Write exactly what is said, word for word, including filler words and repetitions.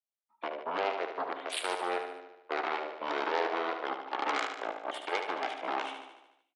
Tornant a fer la façana per enquadrada al carrer, al costat de les flors.